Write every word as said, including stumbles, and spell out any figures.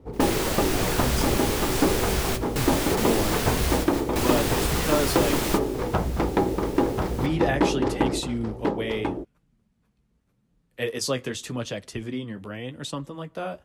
But it's because like weed actually takes you away. It's like there's too much activity in your brain or something like that.